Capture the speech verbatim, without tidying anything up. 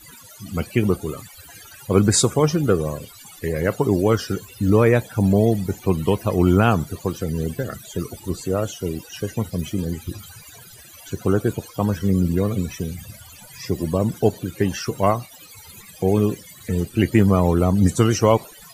מכיר בכולם. אבל בסופו של דבר, היה פה אירוע שלא היה כמו בתולדות העולם, ככל שאני יודע, של אוכלוסייה של שש מאות וחמישים אלף, שקולטת תוך כמה שנים מיליון אנשים, שרובם או פליטי שואה, או פליטים מהעולם, ניצולי שואה,